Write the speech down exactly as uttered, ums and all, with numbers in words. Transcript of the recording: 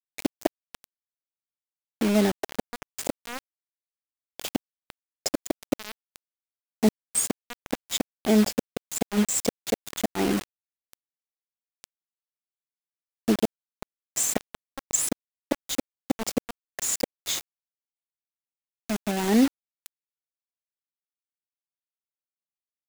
You're going to into the same state of drawing. Again, into the next stage. One.